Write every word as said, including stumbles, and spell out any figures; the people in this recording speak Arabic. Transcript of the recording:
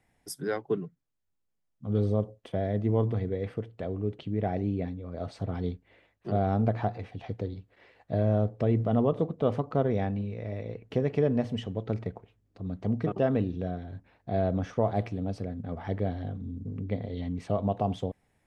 بتاعه كله. بالظبط، فدي برضه هيبقى ايفورت او لود كبير عليه يعني، وهيأثر عليه. اه. فعندك حق في الحتة دي. آه طيب انا برضه كنت بفكر يعني، آه كده كده الناس مش هتبطل تاكل. طب ما انت ممكن اه. تعمل آه آه مشروع اكل مثلا او حاجة، م- ج- يعني سواء مطعم صغير